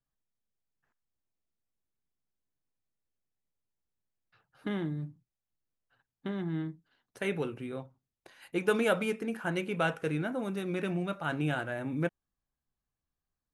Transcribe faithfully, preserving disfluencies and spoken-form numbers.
हम्म हम्म हम्म सही बोल रही हो। एकदम ही अभी इतनी खाने की बात करी ना, तो मुझे मेरे मुंह में पानी आ रहा है।